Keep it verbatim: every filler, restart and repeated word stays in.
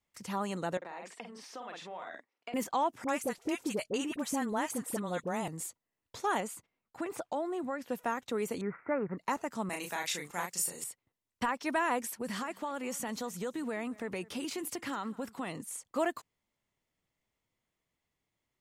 Italian leather bags, and so much more. And is all priced at fifty to eighty percent less than similar brands. Plus, Quince only works with factories that use safe and ethical manufacturing practices. Pack your bags with high-quality essentials you'll be wearing for vacations to come with Quince. Go to